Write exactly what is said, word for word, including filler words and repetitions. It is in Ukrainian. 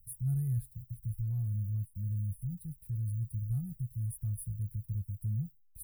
нарешті оштрафували на двадцять мільйонів фунтів через витік даних, який стався декілька років тому.